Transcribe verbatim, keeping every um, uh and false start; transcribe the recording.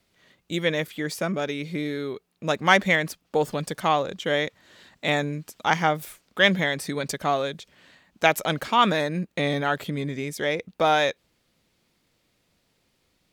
even if you're somebody who, like my parents both went to college, right? And I have grandparents who went to college. That's uncommon in our communities, right? But